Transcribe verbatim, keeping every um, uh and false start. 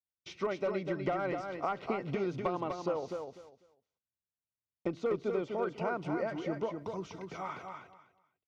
strength. I need your guidance. I can't do this by myself. And so through those hard times, we actually are brought closer to God.